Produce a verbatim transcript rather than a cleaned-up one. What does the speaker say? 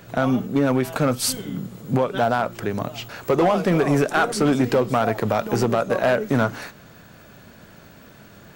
Um, you know, we've kind of worked that out pretty much. But the one thing that he's absolutely dogmatic about is about the air, you know,